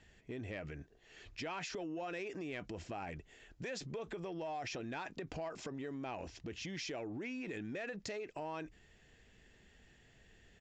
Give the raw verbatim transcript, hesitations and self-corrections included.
in heaven. Joshua one eight in the Amplified. This book of the law shall not depart from your mouth, but you shall read and meditate on